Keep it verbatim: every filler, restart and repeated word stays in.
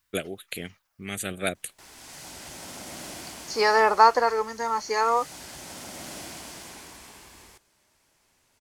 La busqué más al rato. Sí, yo de verdad te la recomiendo demasiado.